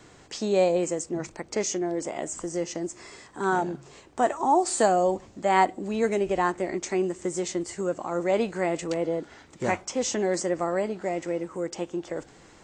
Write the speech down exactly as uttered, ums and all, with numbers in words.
P As, as nurse practitioners, as physicians, um, yeah. but also that we are going to get out there and train the physicians who have already graduated, the yeah. practitioners that have already graduated who are taking care of